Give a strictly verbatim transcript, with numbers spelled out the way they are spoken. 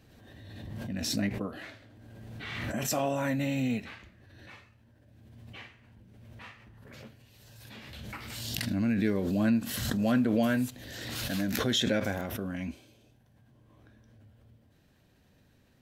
and a sniper. That's all I need. And I'm going to do a one, one to one and then push it up a half a ring.